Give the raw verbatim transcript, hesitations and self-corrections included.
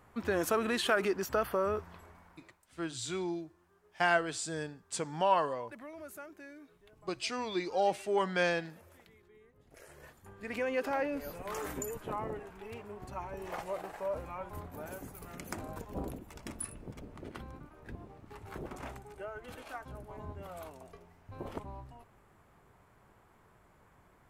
Something. So we can at least try to get this stuff up. For Zoo Harrison tomorrow. The broom or something. But truly, all four men. Did he get on your tires? No, bitch, I already need new tires. What the fuck? And all this glass around. Girl, get this out your window.